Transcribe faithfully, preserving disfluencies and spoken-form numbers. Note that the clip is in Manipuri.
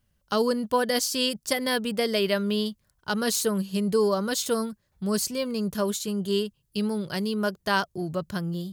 ꯑꯎꯟꯄꯣꯠ ꯑꯁꯤ ꯆꯠꯅꯕꯤꯗ ꯂꯩꯔꯝꯃꯤ ꯑꯃꯁꯨꯡ ꯍꯤꯟꯗꯨ ꯑꯃꯁꯨꯡ ꯃꯨꯁꯂꯤꯝ ꯅꯤꯡꯊꯧꯁꯤꯡꯒꯤ ꯏꯃꯨꯡ ꯑꯅꯤꯃꯛꯇ ꯎꯕ ꯐꯪꯏ꯫